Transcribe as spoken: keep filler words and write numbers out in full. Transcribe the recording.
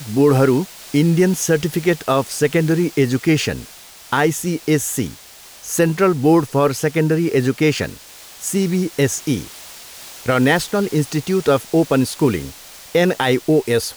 बोर्डहरू Indian certificate of secondary education ICSC, central board for secondary education CBSE र national institute of open schooling NIOS